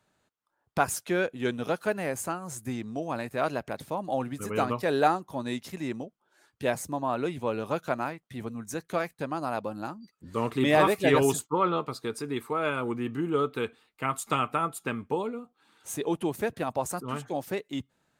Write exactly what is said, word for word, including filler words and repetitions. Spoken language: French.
Parce qu'il y a une reconnaissance des mots à l'intérieur de la plateforme. On lui dit ben dans donc. quelle langue qu'on a écrit les mots. Puis à ce moment-là, il va le reconnaître, puis il va nous le dire correctement dans la bonne langue. Donc, les Mais profs qui n'osent version... pas, là, parce que, tu sais, des fois, au début, là, quand tu t'entends, tu t'aimes pas, là. C'est auto-fait, puis en passant, ouais. tout ce qu'on fait est